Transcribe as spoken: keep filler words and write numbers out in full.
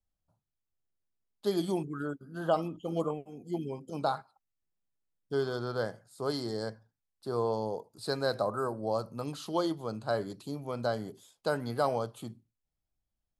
这个用处是日常生活中用处更大。对对对对，所以就现在导致我能说一部分泰语，听一部分泰语，但是你让我去